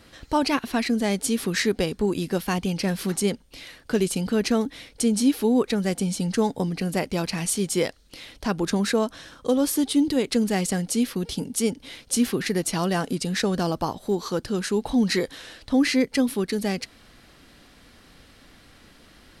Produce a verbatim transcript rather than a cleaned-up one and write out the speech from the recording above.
爆炸发生在基辅市北部一个发电站附近。克里琴科称，紧急服务正在进行中，我们正在调查细节。他补充说，俄罗斯军队正在向基辅挺进，基辅市的桥梁已经受到了保护和特殊控制，同时政府正在